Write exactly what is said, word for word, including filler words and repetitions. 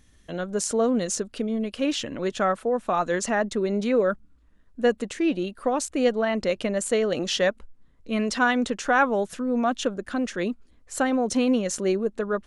and of the slowness of communication which our forefathers had to endure, that the treaty crossed the Atlantic in a sailing ship, in time to travel through much of the country, simultaneously with the